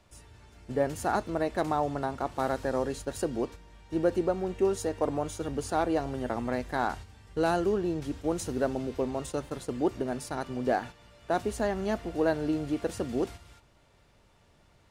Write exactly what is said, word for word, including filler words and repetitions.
Dan saat mereka mau menangkap para teroris tersebut, tiba-tiba muncul seekor monster besar yang menyerang mereka. Lalu Lin Ji pun segera memukul monster tersebut dengan sangat mudah. Tapi sayangnya pukulan Lin Ji tersebut